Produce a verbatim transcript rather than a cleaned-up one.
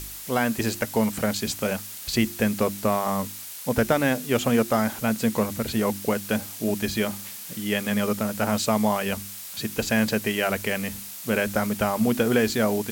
läntisestä konferenssista ja sitten tota, otetaan ne, jos on jotain läntisen konferenssin joukkueiden uutisia jne, niin otetaan ne tähän samaan ja sitten sen setin jälkeen niin vedetään mitä on muita yleisiä uutisia.